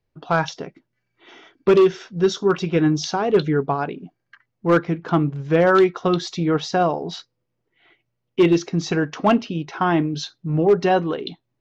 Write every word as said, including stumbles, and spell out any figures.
plastic. But if this were to get inside of your body, where it could come very close to your cells, it is considered twenty times more deadly